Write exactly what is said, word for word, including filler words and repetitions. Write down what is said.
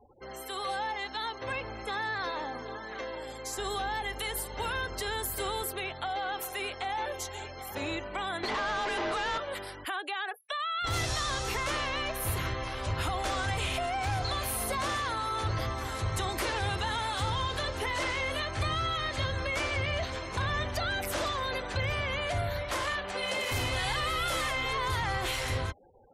So what if I break down? So what if this world just throws me off the edge? Feet run out of ground. I gotta find my pace. I wanna hear my sound. Don't care about all the pain in front of me. I just wanna be happy.